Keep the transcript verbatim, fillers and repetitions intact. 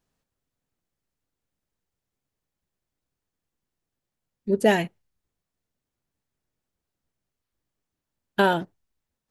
不在。啊。